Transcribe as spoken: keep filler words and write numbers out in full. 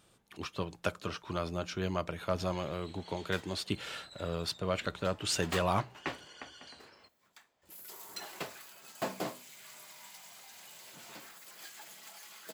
už to tak trošku naznačujem a prechádzam ku konkrétnosti. Speváčka, ktorá tu sedela,